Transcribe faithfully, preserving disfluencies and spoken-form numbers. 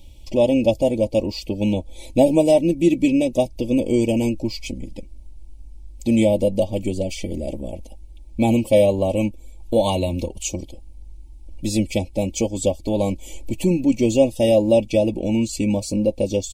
Quşların qatar-qatar uçduğunu, nəğmələrini bir-birinə qatdığını öyrənən quş kimi idim. Dünyada daha gözəl şeylər vardı. Mənim xəyallarım o aləmdə uçurdu. Bizim kənddən çox uzaqda olan bütün bu gözəl xəyallar gəlib onun simasında təcəssüm